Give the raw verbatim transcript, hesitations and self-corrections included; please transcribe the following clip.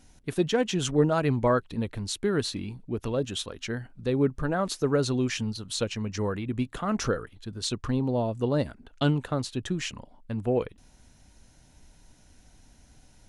If the judges were not embarked in a conspiracy with the legislature, they would pronounce the resolutions of such a majority to be contrary to the supreme law of the land, unconstitutional, and void.